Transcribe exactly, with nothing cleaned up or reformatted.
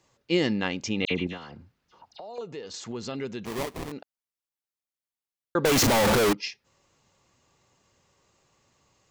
in nineteen eighty-nine. All of this was under the direction of baseball coach